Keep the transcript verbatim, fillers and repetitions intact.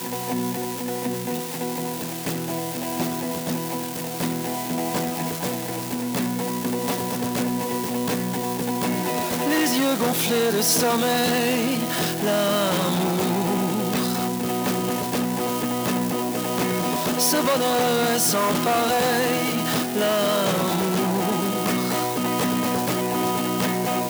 Les yeux gonflés de sommeil, l'amour. Ce bonheur est sans pareil, l'amour.